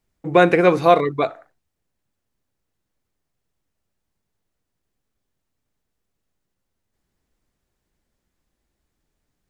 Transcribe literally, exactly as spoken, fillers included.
بقى انت كده بتهرج بقى.